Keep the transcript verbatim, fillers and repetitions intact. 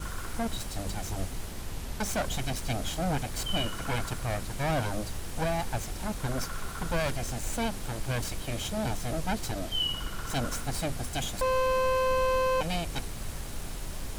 Protestantism. As such, a distinction would exclude the greater part of Ireland, where, as it happens, the bird is as safe from persecution as in Britain, since the superstitious believe that